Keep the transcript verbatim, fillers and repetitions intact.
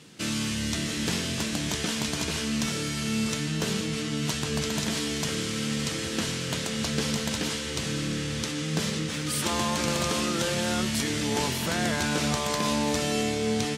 Slaughter them to a fat hole.